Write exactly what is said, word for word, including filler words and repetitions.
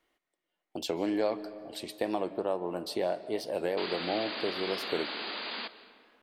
En segon lloc, el sistema electoral valencià és hereu de moltes de les característiques